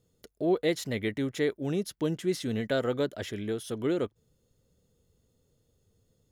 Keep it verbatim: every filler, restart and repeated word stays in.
O H नेगेटिव्हचे उणींच पंचवीस युनिटां रगत आशिल्ल्यो सगळ्यो रक्तपेढी सोदून काड.